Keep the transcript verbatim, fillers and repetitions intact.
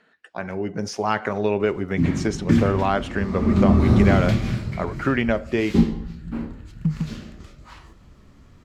I know we've been slacking a little bit. We've been consistent with our live stream, but we thought we'd get out a, a recruiting update.